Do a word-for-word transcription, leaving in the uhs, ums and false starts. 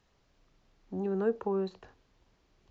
дневной поезд